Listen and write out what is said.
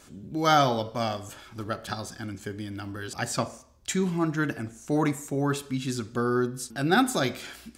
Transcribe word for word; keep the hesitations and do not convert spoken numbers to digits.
well above the reptiles and amphibian numbers. I saw two hundred forty-four species of birds, and that's like